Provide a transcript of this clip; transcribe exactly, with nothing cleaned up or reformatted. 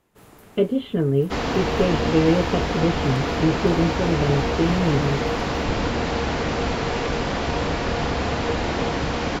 Additionally, he staged various exhibitions, including for the Venice Biennale.